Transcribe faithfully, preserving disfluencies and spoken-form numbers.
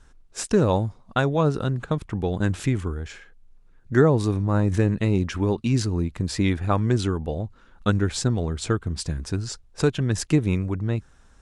Still, I was uncomfortable and feverish. Girls of my then age will easily conceive how miserable, under similar circumstances, such a misgiving would make.